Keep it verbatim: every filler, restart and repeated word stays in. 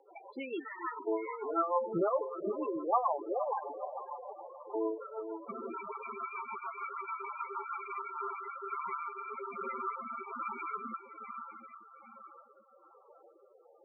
C. No. No? No. No.